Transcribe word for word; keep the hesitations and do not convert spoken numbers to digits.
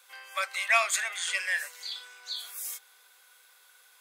Medina उसने भी चलने लगी।